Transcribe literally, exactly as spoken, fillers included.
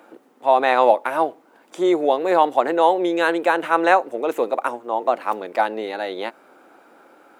พ่อแม่เขาบอกอ้าวขี้หวงไม่ยอมผ่อนให้น้องมีงานมีการทำแล้วผมก็เลยสวนกับเอ้าน้องก็ทำเหมือนกันนี่อะไรอย่างเงี้ย